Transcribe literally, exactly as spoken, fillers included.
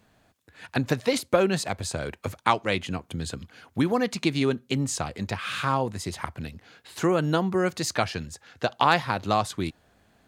And for this bonus episode of Outrage and Optimism, we wanted to give you an insight into how this is happening through a number of discussions that I had last week